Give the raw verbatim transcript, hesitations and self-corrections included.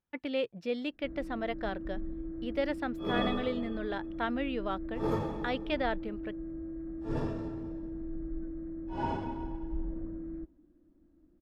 തമിഴ്നാട്ടിലെ ജല്ലിക്കെട്ട് സമരക്കാർക്ക് ഇതര സംസ്ഥാനങ്ങളിൽ നിന്നുള്ള തമിഴ് യുവാക്കൾ ഐക്യദാർഢ്യം പ്രഖ്യാപിച്ചു.